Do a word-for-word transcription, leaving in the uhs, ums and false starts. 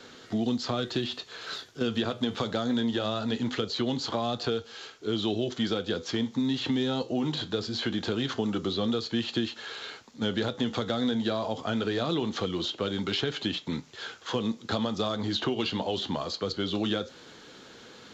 Spuren zeitigt. Wir hatten im vergangenen Jahr eine Inflationsrate so hoch wie seit Jahrzehnten nicht mehr. Und, das ist für die Tarifrunde besonders wichtig, wir hatten im vergangenen Jahr auch einen Reallohnverlust bei den Beschäftigten von, kann man sagen, historischem Ausmaß, was wir so ja